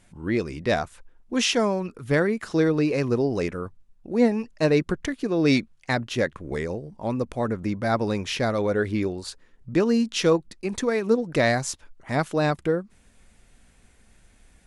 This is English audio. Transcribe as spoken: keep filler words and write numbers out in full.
really deaf, was shown very clearly a little later when, at a particularly abject wail on the part of the babbling shadow at her heels, Billy choked into a little gasp, half laughter,